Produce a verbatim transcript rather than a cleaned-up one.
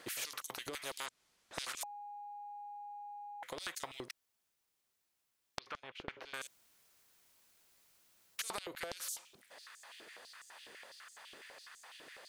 w środku tygodnia, bo kolejka multi zdanie przed U K S.